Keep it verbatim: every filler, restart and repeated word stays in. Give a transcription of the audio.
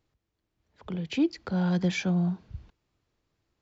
включить кадышеву